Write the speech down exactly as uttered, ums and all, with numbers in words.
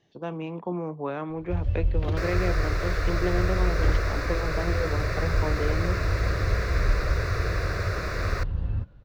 Eso también como juega muchos aspectos. Uno cree que de pronto simplemente como que le están preguntando y que no está respondiendo.